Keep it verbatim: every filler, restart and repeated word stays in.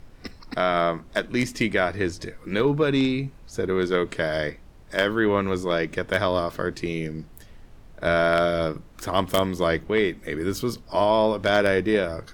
Um, at least he got his due. Nobody said it was okay. Everyone was like, get the hell off our team. Uh, Tom Thumb's like, wait, maybe this was all a bad idea.